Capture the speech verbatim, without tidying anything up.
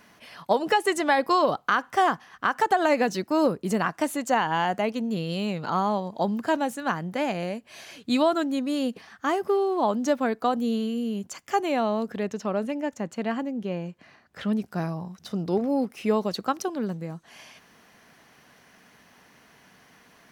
엄카 쓰지 말고 아카, 아카 달라 해가지고 이젠 아카 쓰자, 딸기님. 아, 엄카만 쓰면 안 돼. 이원호님이 아이고 언제 벌 거니. 착하네요. 그래도 저런 생각 자체를 하는 게. 그러니까요. 전 너무 귀여워가지고 깜짝 놀랐네요.